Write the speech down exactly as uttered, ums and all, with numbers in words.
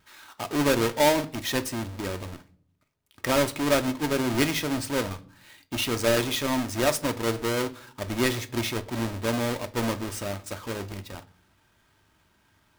A uveril on i všetci v Bielom. Kráľovský úradník uveril Ježišovým slovám. Išiel za Ježišom s jasnou prosbou, aby Ježiš prišiel ku nemu domov a pomodlil sa za choré dieťa.